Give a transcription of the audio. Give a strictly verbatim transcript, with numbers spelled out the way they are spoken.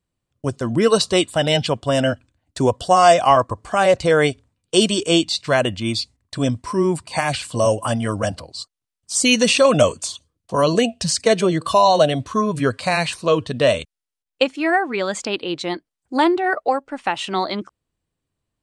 with the Real Estate Financial Planner to apply our proprietary eighty-eight strategies to improve cash flow on your rentals. See the show notes for a link to schedule your call and improve your cash flow today. If you're a real estate agent, lender, or professional in